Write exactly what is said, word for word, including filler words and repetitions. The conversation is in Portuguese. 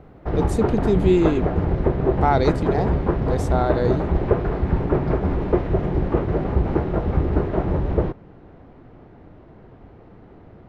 Eu sempre tive parentes, né? Dessa área aí.